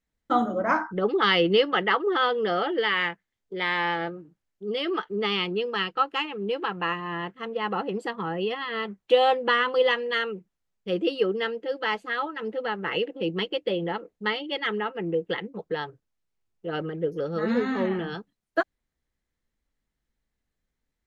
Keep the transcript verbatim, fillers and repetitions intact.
hơn nữa đó. Đúng rồi, nếu mà đóng hơn nữa là là nếu mà nè, nhưng mà có cái, nếu mà bà tham gia bảo hiểm xã hội á, trên ba mươi lăm năm thì thí dụ năm thứ ba mươi sáu, năm thứ ba mươi bảy thì mấy cái tiền đó, mấy cái năm đó mình được lãnh một lần, rồi mình được hưởng lương hưu nữa.